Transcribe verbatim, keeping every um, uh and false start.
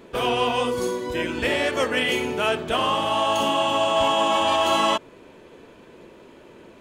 Delivering the dawn.